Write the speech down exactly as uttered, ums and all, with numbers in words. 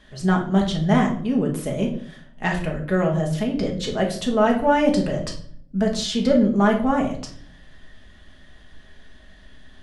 There's not much in that, you would say. After a girl has fainted, she likes to lie quiet a bit. But she didn't lie quiet.